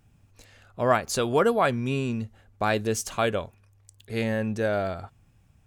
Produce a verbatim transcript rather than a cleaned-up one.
All right, so what do I mean by this title? And uh,